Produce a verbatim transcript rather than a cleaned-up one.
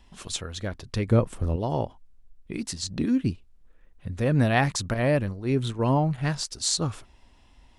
Officer has got to take up for the law. It's his duty, and them that acts bad and lives wrong has to suffer.